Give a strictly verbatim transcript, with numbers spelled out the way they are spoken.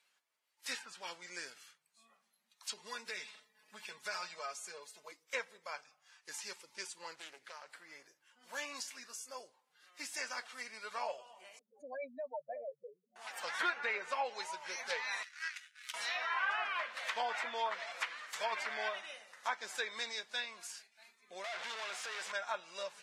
This is why we live. So one day we can value ourselves the way everybody is here for this one day that God created. Rain, sleet, or snow. He says, I created it all. So ain't never a bad day. A good day is always a good day. Baltimore, Baltimore, I can say many things, but what I do want to say is, man, I love